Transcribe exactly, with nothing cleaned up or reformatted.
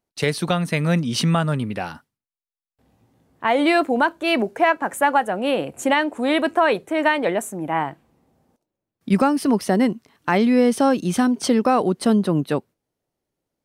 재수강생은 이십만 원입니다. 알류 봄학기 목회학 박사과정이 지난 구 일부터 이틀간 열렸습니다. 유광수 목사는 알류에서 이백삼십칠과 오천 종족,